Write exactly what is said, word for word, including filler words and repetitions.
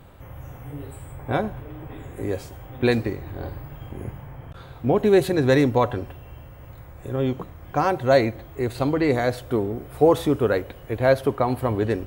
Huh? Yes, plenty. Uh, motivation is very important. You know, you can't write if somebody has to force you to write. It has to come from within.